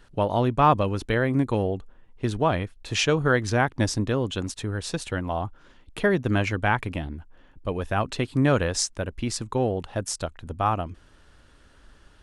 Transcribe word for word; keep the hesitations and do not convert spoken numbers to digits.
While Ali Baba was burying the gold, his wife, to show her exactness and diligence to her sister-in-law, carried the measure back again, but without taking notice that a piece of gold had stuck to the bottom.